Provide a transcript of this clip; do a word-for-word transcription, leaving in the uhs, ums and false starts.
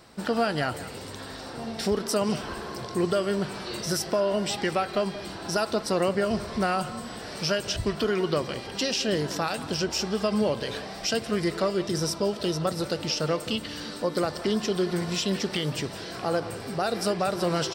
Twórcom, ludowym zespołom, śpiewakom za to, co robią na rzecz kultury ludowej. Cieszy fakt, że przybywa młodych. Przekrój wiekowy tych zespołów to jest bardzo taki szeroki, od lat pięciu do dziewięćdziesięciu pięciu, ale bardzo, bardzo nas